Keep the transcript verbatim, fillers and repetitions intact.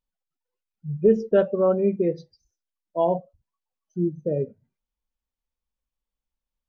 "This pepperoni tastes off," she said.